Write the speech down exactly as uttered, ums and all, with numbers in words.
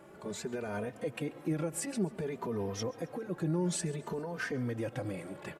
considerare è che il razzismo pericoloso è quello che non si riconosce immediatamente.